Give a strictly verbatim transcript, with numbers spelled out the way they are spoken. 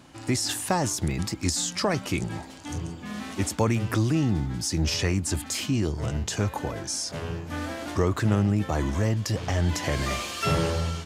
This phasmid is striking. Its body gleams in shades of teal and turquoise, broken only by red antennae.